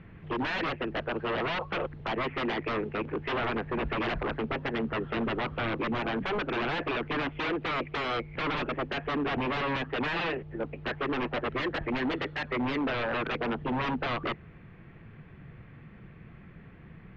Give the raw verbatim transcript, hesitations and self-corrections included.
primarias, el catorce de agosto, parecen que, que inclusive, bueno, si uno se guía por las encuestas, la intención de voto viene avanzando, pero la verdad que lo que uno siente es que todo lo que se está haciendo a nivel nacional, lo que está haciendo nuestra presidenta, finalmente está teniendo el reconocimiento de